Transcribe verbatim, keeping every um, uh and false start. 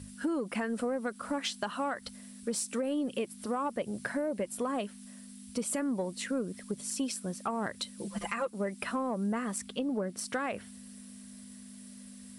Who can forever crush the heart, restrain its throbbing, curb its life, dissemble truth with ceaseless art, with outward calm mask inward strife?